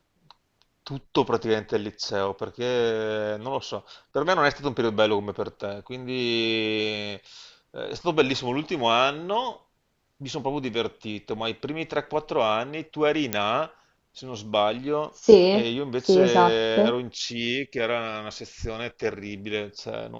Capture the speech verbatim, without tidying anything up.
Tutto praticamente il liceo, perché non lo so, per me non è stato un periodo bello come per te, quindi eh, è stato bellissimo l'ultimo anno, mi sono proprio divertito, ma i primi tre quattro anni tu eri in A, se non sbaglio, Sì, e io sì, invece ero esatto. in C, che era una sezione terribile, cioè